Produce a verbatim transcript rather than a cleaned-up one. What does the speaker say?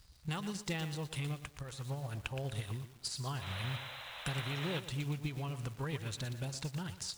Now this damsel came up to Percival and told him, smiling, that if he lived he would be one of the bravest and best of knights.